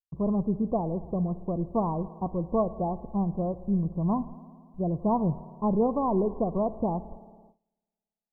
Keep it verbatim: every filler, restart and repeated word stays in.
Plataformas digitales como Spotify, Apple Podcast, Anchor y mucho más. Ya lo sabes, arroba Alexa Broadcast